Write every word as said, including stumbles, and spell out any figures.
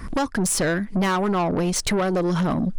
Welcome, sir, now and always, to our little home.